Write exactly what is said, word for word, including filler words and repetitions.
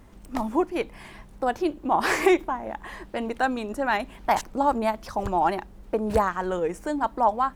หมอพูดผิดตัวที่หมอให้ไปอ่ะเป็นวิตามินใช่ไหมแต่รอบนี้ของหมอเนี่ยเป็นยาเลยซึ่งรับรองว่า